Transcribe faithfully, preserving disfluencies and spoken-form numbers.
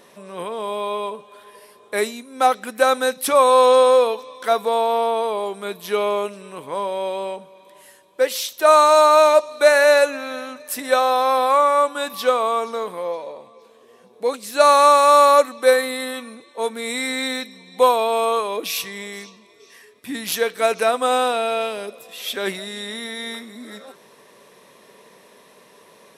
ای مقدم تو قوام جان ها، بشتاب التیام جان ها، بگذار به این امید باشیم پیش قدمت شهید.